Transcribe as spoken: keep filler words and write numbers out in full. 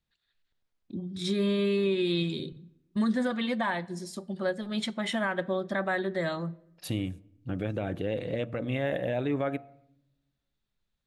de muitas habilidades. Eu sou completamente apaixonada pelo trabalho dela. Sim, é verdade. É, é para mim é, é ela e o Wagner.